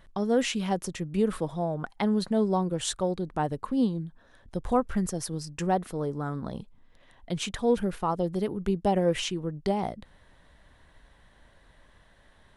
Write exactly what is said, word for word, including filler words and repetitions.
Although she had such a beautiful home and was no longer scolded by the queen, the poor princess was dreadfully lonely, and she told her father that it would be better if she were dead.